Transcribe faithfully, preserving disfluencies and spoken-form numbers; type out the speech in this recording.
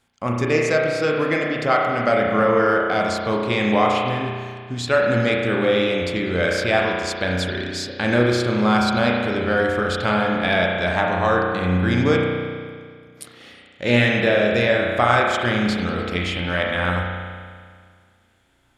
On today's episode, we're going to be talking about a grower out of Spokane, Washington, who's starting to make their way into uh, Seattle dispensaries. I noticed them last night for the very first time at the Have a Heart in Greenwood, and uh, they have five strains in rotation right now.